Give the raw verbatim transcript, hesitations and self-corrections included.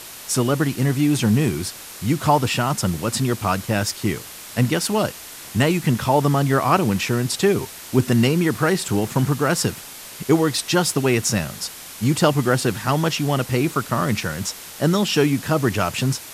Celebrity interviews or news, you call the shots on what's in your podcast queue. And guess what? Now you can call them on your auto insurance too, with the Name Your Price tool from Progressive. It works just the way it sounds. You tell Progressive how much you want to pay for car insurance, and they'll show you coverage options